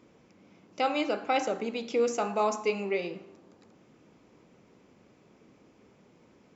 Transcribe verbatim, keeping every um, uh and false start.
tell me the price of B B Q Sambal Sting Ray